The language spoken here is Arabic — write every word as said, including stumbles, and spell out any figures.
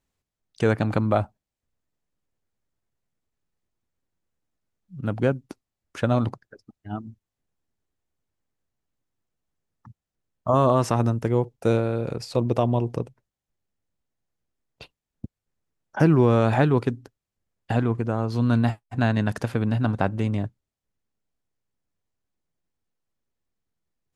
كده كام كام بقى؟ انا بجد، مش انا اللي كنت كسبان يا عم. اه اه صح، ده انت جاوبت آه، السؤال بتاع مالطا ده. حلو حلو كده. حلو كده، اظن ان احنا يعني نكتفي بان احنا متعدين يعني.